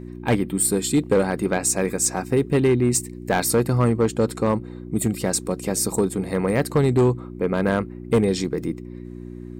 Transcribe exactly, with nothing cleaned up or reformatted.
اگه دوست داشتید به راحتی و از طریق صفحه پلیلیست در سایت هامیباش دات کام میتونید که از پادکست خودتون حمایت کنید و به منم انرژی بدید.